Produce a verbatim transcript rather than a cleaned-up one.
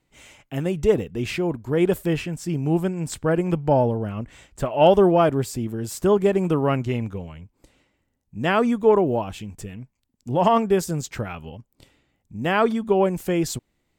And they did it. They showed great efficiency, moving and spreading the ball around to all their wide receivers, still getting the run game going. Now you go to Washington, long distance travel. Now you go and face